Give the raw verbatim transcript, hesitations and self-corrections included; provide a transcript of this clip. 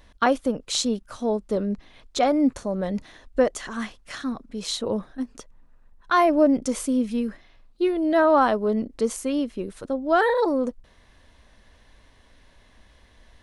I think she called them gentlemen, but I can't be sure, and I wouldn't deceive you. You know I wouldn't deceive you for the world.